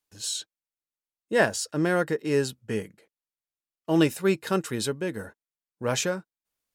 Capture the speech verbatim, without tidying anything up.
Yes, America is big. Only three countries are bigger: Russia,